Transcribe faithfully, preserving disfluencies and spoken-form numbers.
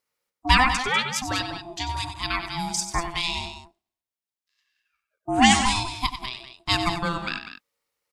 There are times when doing interviews for me really hit me in the moment.